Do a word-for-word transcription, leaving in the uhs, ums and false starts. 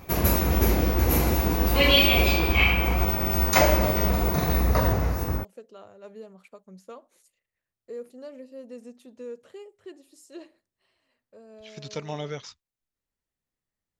En fait, la la vie, elle marche pas comme ça et au final, j'ai fait des études, heu, très, très difficiles. Tu fais totalement Heu l'inverse.